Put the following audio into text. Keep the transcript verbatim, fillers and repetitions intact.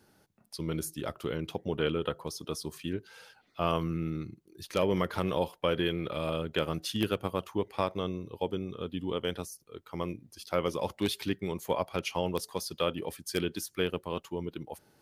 zumindest die aktuellen Top-Modelle, da kostet das so viel. Ähm, ich glaube, man kann auch bei den äh, Garantie-Reparaturpartnern, Robin, äh, die du erwähnt hast, äh, kann man sich teilweise auch durchklicken und vorab halt schauen, was kostet da die offizielle Display-Reparatur mit dem